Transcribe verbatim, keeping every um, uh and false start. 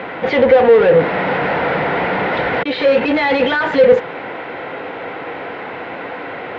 എടുക്കാൻ പോകുന്നത് ഷേക്ക് ഞാൻ ഈ ഗ്ലാസ്സിലേക്ക്